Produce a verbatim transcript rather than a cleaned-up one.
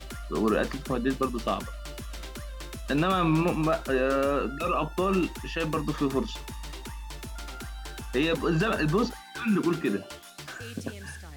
ورئاسة الفوائد برضه صعبة. انما م... م... آه، دوري ابطال شايف برضه فيه فرصة. هي ب- الزمن بص، نقول كده